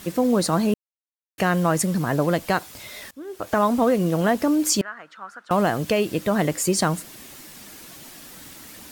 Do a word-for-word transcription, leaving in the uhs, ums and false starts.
峰會所希間耐性同埋努力㗎。咁特朗普形容咧今次咧係錯失咗良機，亦都係歷史上